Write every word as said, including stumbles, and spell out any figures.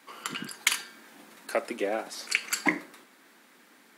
Cut the gas.